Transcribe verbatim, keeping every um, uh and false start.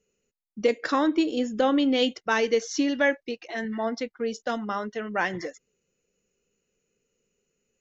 The county is dominated by the Silver Peak and Monte Cristo mountain ranges.